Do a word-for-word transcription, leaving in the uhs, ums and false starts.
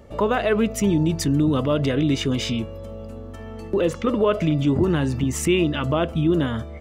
Cover everything you need to know about their relationship. We'll explore what Lee Jo-hoon has been saying about Yoona